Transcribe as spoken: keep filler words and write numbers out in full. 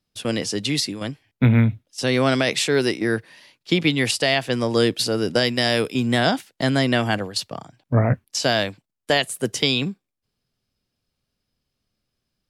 when it's a juicy one. Mm-hmm. So you want to make sure that you're keeping your staff in the loop so that they know enough and they know how to respond. Right. So that's the team.